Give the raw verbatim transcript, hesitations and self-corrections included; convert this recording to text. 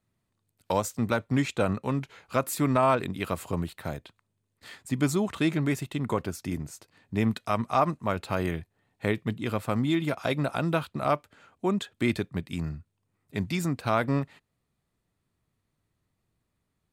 Austen bleibt nüchtern und rational in ihrer Frömmigkeit. Sie besucht regelmäßig den Gottesdienst, nimmt am Abendmahl teil, hält mit ihrer Familie eigene Andachten ab und betet mit ihnen. In diesen Tagen